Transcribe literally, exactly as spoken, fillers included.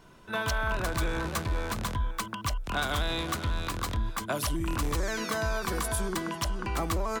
As we enter verse two, I'm one.